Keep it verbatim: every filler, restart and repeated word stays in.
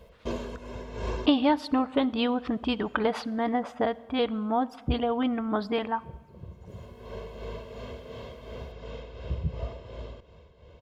Ihi snulfan-d yiwet n tiddukkla semman-as Tɛeddi Lmut, tilawin n Mozilla.